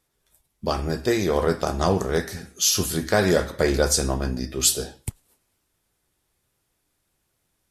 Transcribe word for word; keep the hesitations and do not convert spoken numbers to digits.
Barnetegi horretan haurrek sufrikarioak pairatzen omen dituzte.